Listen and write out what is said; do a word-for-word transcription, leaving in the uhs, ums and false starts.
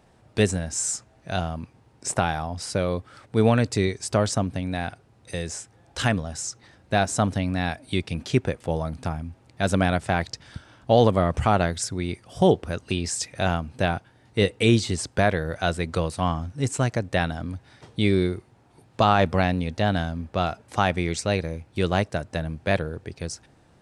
business um, style. So we wanted to start something that is timeless. That's something that you can keep it for a long time. As a matter of fact, all of our products, we hope at least um, that it ages better as it goes on. It's like a denim. You buy brand new denim, but five years later, you like that denim better because